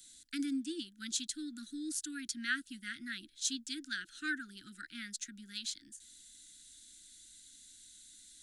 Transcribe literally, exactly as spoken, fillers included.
And indeed, when she told the whole story to Matthew that night, she did laugh heartily over Anne's tribulations.